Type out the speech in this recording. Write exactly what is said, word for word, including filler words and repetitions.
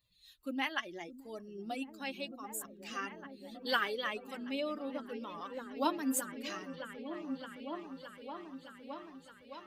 คุณแม่หลายๆคนไม่ค่อยให้ความสำคัญหลายๆคนไม่รู้กับคุณหมอว่ามันสำคัญ